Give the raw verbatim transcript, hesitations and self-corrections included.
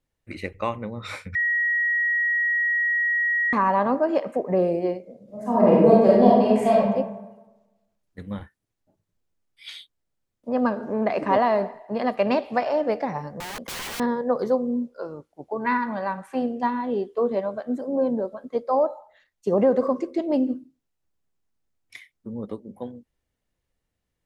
Bị trẻ con đúng không? Thà là nó có hiện phụ đề xong rồi để luôn tiếng Nhật đi xem thích. Đúng rồi. Nhưng mà đại khái là nghĩa là cái nét vẽ với cả uh, nội dung ở của Conan mà làm phim ra thì tôi thấy nó vẫn giữ nguyên được, vẫn thấy tốt. Chỉ có điều tôi không thích thuyết minh thôi. Đúng rồi, tôi cũng không